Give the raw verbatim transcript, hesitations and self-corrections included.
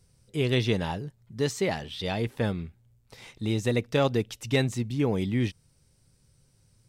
et régional de C H G A F M. Les électeurs de Kitigan-Zibi ont élu